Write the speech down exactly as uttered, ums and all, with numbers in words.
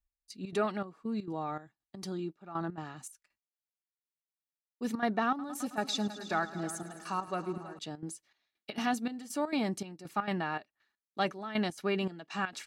So you don't know who you are until you put on a mask. With my boundless affection for darkness on the cobwebby margins, it has been disorienting to find that, like Linus waiting in the patch